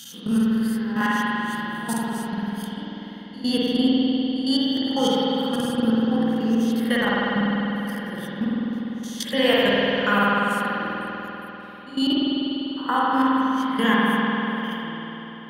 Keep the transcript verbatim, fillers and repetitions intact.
E aqui, e depois, assim, um pouco de cada um, escreve a e alguns grãos.